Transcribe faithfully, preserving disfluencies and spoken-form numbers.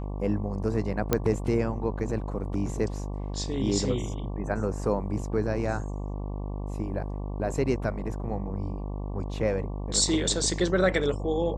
el mundo se llena pues de este hongo que es el Cordyceps Sí, y los, sí. empiezan los zombies pues allá. Sí, la, la serie también es como muy, muy chévere, pero Sí, o como sea, sí que es verdad que del juego